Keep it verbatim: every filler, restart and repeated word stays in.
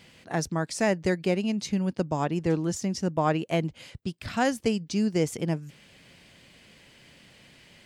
As Mark said, they're getting in tune with the body. They're listening to the body. And because they do this in a